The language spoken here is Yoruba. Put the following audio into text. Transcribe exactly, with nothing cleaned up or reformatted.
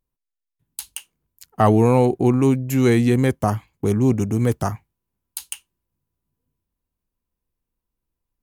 Àwòrán olójú ẹyẹ mẹ́ta pẹ̀lú òdòdó mẹ́ta.